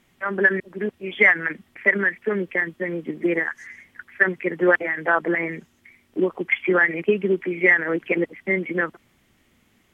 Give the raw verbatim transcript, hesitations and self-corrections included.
بڵم گروپی ژیان من سەرمەرسۆمی کانزەمی جزێرە قسەم کردووایان با بڵێن وەکو پشتیوانەکەی گروپی ژیانەوەی کە لە سنجنەوە